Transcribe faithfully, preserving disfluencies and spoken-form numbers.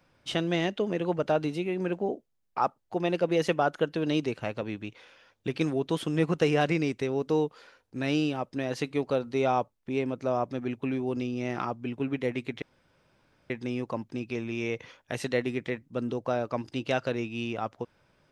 Tension में है तो मेरे को बता दीजिए, क्योंकि मेरे को आपको मैंने कभी ऐसे बात करते हुए नहीं देखा है कभी भी। लेकिन वो तो सुनने को तैयार ही नहीं थे, वो तो नहीं आपने ऐसे क्यों कर दिया, आप ये मतलब आप में बिल्कुल भी वो नहीं है, आप बिल्कुल भी डेडिकेटेड नहीं हो कंपनी के लिए, ऐसे डेडिकेटेड बंदों का कंपनी क्या करेगी, आपको